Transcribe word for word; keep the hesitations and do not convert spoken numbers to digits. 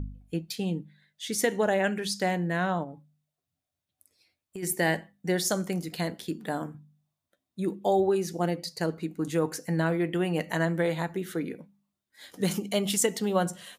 eighteen, she said, what I understand now is that there's some things you can't keep down. You always wanted to tell people jokes and now you're doing it. And I'm very happy for you. And she said to me once,